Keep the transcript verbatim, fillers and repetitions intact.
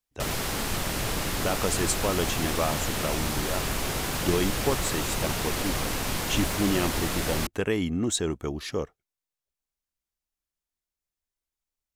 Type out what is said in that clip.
Da. Dacă se scoală cineva asupra unuia, doi pot să-i stea împotrivă și funia împletită în trei nu se rupe ușor.